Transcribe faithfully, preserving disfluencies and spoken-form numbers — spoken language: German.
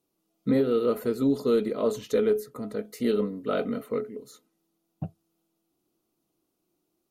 Mehrere Versuche, die Außenstelle zu kontaktieren, bleiben erfolglos.